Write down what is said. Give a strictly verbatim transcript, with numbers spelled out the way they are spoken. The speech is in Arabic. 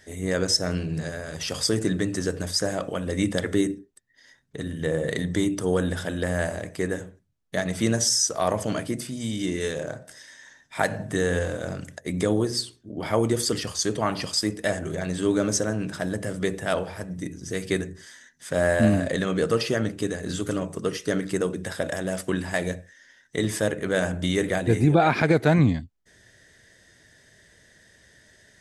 هي مثلا آه، شخصية البنت ذات نفسها، ولا دي تربية ال- البيت هو اللي خلاها كده؟ يعني في ناس اعرفهم اكيد، في آه، حد آه، اتجوز وحاول يفصل شخصيته عن شخصية اهله، يعني زوجة مثلا خلتها في بيتها او حد زي كده. امم. فاللي ما بيقدرش يعمل كده، الزوجة اللي ما بتقدرش تعمل كده وبتدخل اهلها في كل حاجة، ايه الفرق بقى؟ بيرجع ده دي لايه؟ بقى حاجة تانية.